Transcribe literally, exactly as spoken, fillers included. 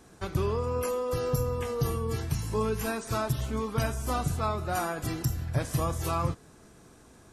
Pois essa chuva é só saudade, é só saudade.